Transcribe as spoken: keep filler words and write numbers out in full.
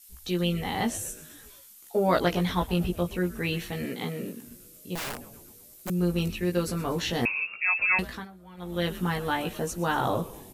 doing this, or like in helping people through grief and, and you know, moving through those emotions. I kind of want to live my life as well